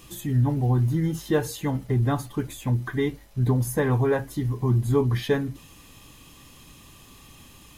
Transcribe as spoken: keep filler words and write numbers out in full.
reçu nombre d'initiations et d'instructions clés, dont celles relatives au Dzogchen.